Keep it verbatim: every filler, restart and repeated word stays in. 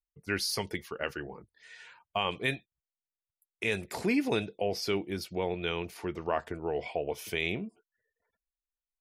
there's something for everyone. Um, and and Cleveland also is well known for the Rock and Roll Hall of Fame.